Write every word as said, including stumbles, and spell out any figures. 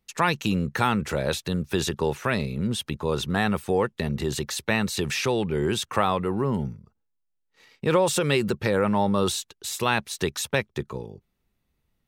Striking contrast in physical frames because Manafort and his expansive shoulders crowd a room. It also made the pair an almost slapstick spectacle.